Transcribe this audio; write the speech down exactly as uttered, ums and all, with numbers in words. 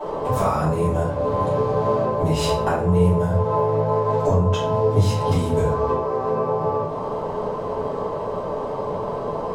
wahrnehme, mich annehme und mich liebe.